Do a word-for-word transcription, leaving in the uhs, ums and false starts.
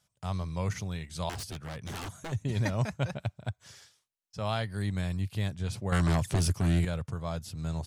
I'm emotionally exhausted right now, you know? So I agree, man. You can't just wear them out physically. You got to provide some mental